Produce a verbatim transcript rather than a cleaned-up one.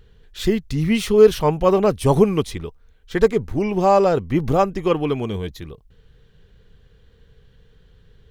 সেই টিভি শোয়ের সম্পাদনা জঘন্য ছিল। সেটাকে ভুলভাল আর বিভ্রান্তিকর বলে মনে হয়েছিল।